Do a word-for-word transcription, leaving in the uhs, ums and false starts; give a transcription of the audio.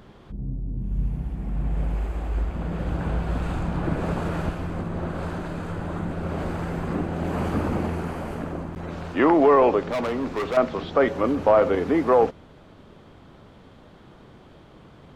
New World of Coming presents a statement by the Negro